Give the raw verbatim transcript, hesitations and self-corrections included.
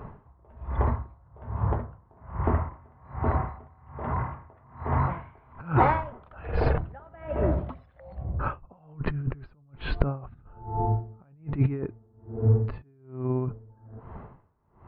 To get to